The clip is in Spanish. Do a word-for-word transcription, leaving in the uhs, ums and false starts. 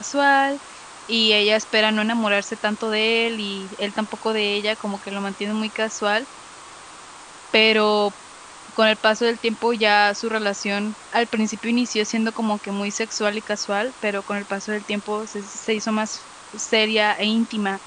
casual y ella espera no enamorarse tanto de él y él tampoco de ella, como que lo mantiene muy casual, pero con el paso del tiempo ya su relación al principio inició siendo como que muy sexual y casual, pero con el paso del tiempo se, se hizo más seria e íntima.